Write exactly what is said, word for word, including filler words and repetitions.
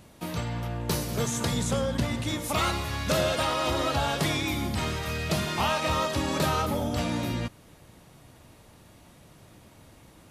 Je suis celui qui frappe dedans la vie à grand coup d'amour.